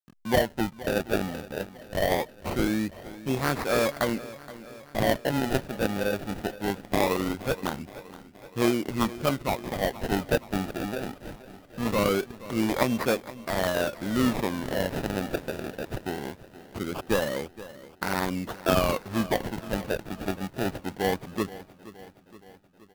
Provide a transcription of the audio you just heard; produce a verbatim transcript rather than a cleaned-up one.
rifle seven, uh, who, he has uh, a, uh, on the list of them there, he was a hitman, who, who's contracted out to veterans events. So he ends up uh, losing uh, his membership to this girl, and uh, he got his contact because he posted the bar to this